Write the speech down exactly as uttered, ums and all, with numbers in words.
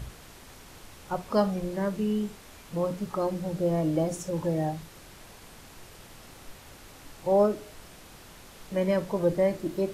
आपका मिलना भी बहुत ही कम हो गया, लेस हो गया। और मैंने आपको बताया कि एक